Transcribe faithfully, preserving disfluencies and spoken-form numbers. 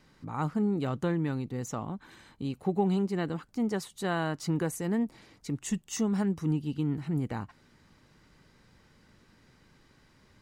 사십팔 명이 돼서 이 고공행진하던 확진자 숫자 증가세는 지금 주춤한 분위기이긴 합니다.